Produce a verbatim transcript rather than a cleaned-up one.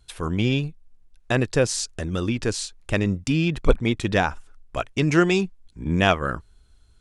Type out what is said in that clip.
For me, Anytus and Meletus can indeed put me to death, but injure me? Never.